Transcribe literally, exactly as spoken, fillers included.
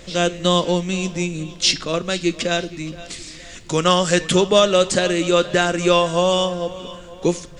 قد ناامیدیم، چیکار مگه کردیم؟ گناه تو بالاتره یا دریاها؟ گفت